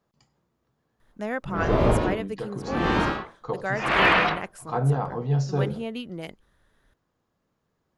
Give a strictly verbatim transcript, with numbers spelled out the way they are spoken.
Thereupon, in spite of the king's warnings, the guards gave him an excellent supper, and when he had eaten it,